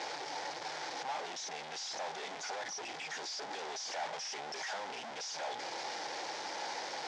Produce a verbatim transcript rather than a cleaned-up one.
Obviously misspelled incorrectly because the bill establishing the county misspelled it.